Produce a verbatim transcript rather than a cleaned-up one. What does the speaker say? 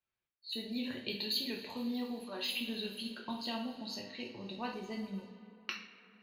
Ce livre est aussi le premier ouvrage philosophique entièrement consacré aux droits des animaux.